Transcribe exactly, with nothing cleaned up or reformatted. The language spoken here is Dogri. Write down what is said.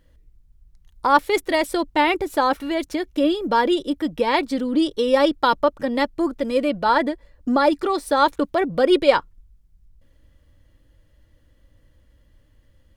आफिस त्रै सौ पैंठ साफ्टवेयर च केईं बारी इक गैर जरूरी एआई पापअप कन्नै भुगतने दे बाद माइक्रोसाफ्ट उप्पर ब'री पेआ।